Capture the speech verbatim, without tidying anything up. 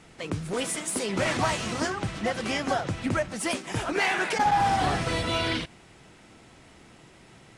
They voices sing red, white, blue, never give up. You represent America!